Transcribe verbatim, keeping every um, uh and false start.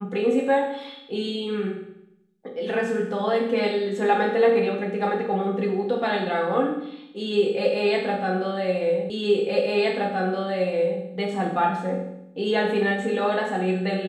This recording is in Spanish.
un príncipe y resultó de que él solamente la quería prácticamente como un tributo para el dragón y ella tratando de y ella tratando de, de salvarse y al final sí logra salir del